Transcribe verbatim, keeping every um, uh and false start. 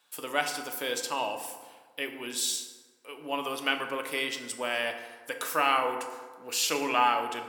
for the rest of the first half, it was one of those memorable occasions where the crowd was so loud and